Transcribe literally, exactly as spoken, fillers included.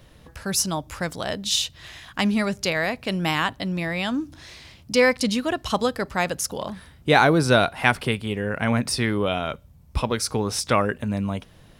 personal privilege. I'm here with Derek and Matt and Miriam. Derek, did you go to public or private school? Yeah, I was a half cake eater. I went to uh, public school to start, and then like